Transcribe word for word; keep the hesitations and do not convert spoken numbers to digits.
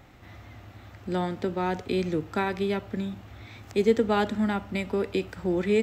ਲਾਉਣ ਤੋਂ ਬਾਅਦ ਇਹ ਲੁੱਕ ਆ ਗਈ ਆਪਣੀ। ਇਹਦੇ ਤੋਂ ਬਾਅਦ ਹੁਣ ਆਪਣੇ ਕੋਲ ਇੱਕ ਹੋਰ ਹੇਅਰ